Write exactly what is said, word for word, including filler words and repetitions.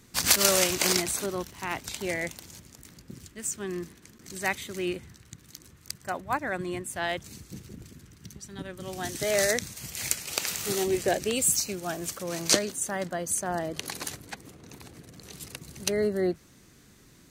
growing in this little patch here. This one has actually got water on the inside. There's another little one there. And then we've got these two ones going right side by side. Very, very